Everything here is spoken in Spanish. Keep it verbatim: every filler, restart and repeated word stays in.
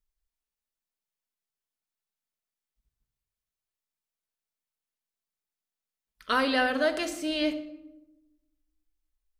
Ay, la verdad que sí, es